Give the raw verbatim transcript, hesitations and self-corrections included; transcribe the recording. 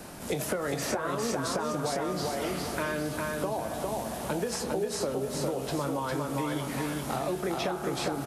inferring sound, sound, sound waves, and, and God. God. And this and also brought to my mind the uh, opening chapter of Psalm